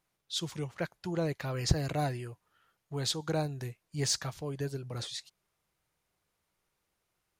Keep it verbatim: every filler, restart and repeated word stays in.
Sufrió fractura de cabeza de radio, hueso grande y escafoides del brazo izquierdo.